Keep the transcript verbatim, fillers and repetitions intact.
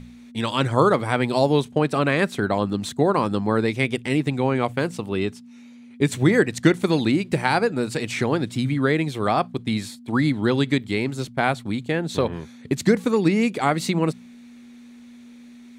you know, unheard of, having all those points unanswered on them, scored on them, where they can't get anything going offensively. It's it's weird. It's good for the league to have it, and it's, it's showing the T V ratings are up with these three really good games this past weekend. So mm-hmm. it's good for the league. Obviously, you want to